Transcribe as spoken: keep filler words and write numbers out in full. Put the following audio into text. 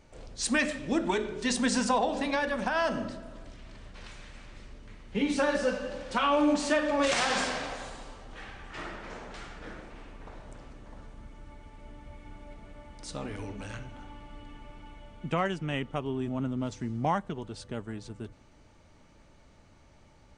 Smith Woodward dismisses the whole thing out of hand. He says the town certainly has... Sorry, old man. Dart has made probably one of the most remarkable discoveries of the